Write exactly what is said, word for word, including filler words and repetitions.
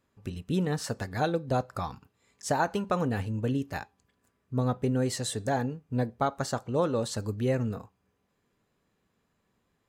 Pilipinas sa tagalog dot com. Sa ating pangunahing balita, mga Pinoy sa Sudan nagpapasaklolo sa gobyerno.